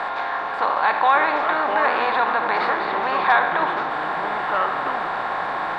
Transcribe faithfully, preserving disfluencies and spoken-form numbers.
So according to the age of the patients, we have to